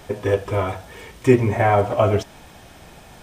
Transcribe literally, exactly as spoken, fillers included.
that uh, didn't have other